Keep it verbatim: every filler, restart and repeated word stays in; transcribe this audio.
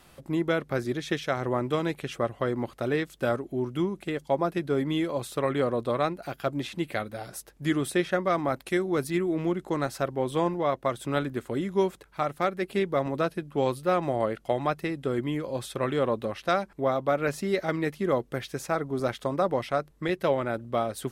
مبنی بر پذیرش شهروندان کشورهای مختلف در اردو که اقامت دائمی استرالیا را دارند عقب نشینی کرده است. دیروز سه‌شنبه متکو وزیر امور کهنه سربازان و پرسنل دفاعی گفت هر فردی که به مدت دوازده ماه اقامت دائمی استرالیا را داشته و بررسی امنیتی را پشت سر گذاشته باشد می تواند به